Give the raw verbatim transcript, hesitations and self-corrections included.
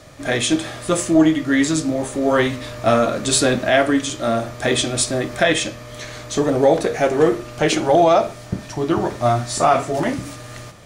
patient, the forty degrees is more for a uh, just an average uh, patient, a stenic patient. So we're going to roll have the patient roll up toward the uh, side for me.